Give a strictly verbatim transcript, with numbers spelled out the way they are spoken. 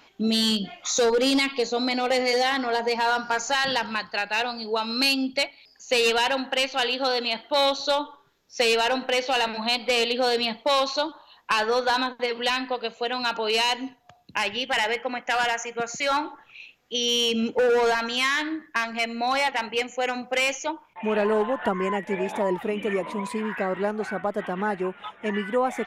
Mis sobrinas que son menores de edad no las dejaban pasar, las maltrataron igualmente. Se llevaron preso al hijo de mi esposo, se llevaron preso a la mujer del hijo de mi esposo, a dos damas de blanco que fueron a apoyar allí para ver cómo estaba la situación. Y Hugo Damián, Ángel Moya también fueron presos. Mora Lobo, también activista del Frente de Acción Cívica Orlando Zapata Tamayo, emigró hace